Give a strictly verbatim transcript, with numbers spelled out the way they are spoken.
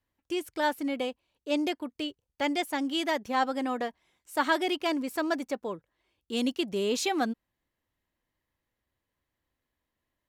Practice ക്ലാസ്സിനിടെ എൻറെ കുട്ടി തൻറെ സംഗീത അധ്യാപകനോട് സഹകരിക്കാൻ വിസമ്മതിച്ചപ്പോൾ എനിക്ക് ദേഷ്യം വന്നു.